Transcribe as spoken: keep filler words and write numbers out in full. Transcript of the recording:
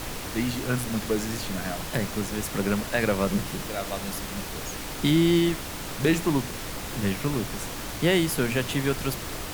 Desde antes do Muito Buzz existir, na real. É, inclusive esse programa é gravado aqui. Gravado nesse Muito Buzz. E... Beijo pro Lucas. Beijo pro Lucas. E é isso, eu já tive outros